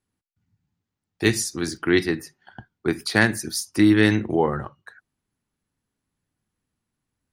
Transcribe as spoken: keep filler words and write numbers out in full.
This was greeted with chants of Stephen Warnock.